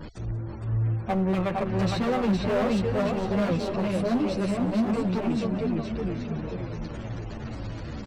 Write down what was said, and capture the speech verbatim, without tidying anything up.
Amb la recaptació de l'impost es nodreix el fons de foment del turisme.